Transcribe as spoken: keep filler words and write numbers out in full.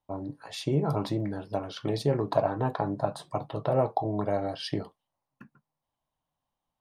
Així els himnes de l'església luterana cantats per tota la congregació.